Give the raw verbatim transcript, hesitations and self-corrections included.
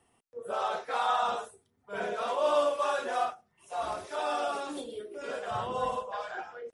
Заказ педалования, заказ педалования.